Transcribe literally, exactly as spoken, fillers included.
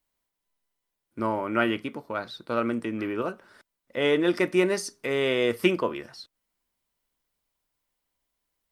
No, no hay equipo, juegas totalmente individual. En el que tienes eh, cinco vidas.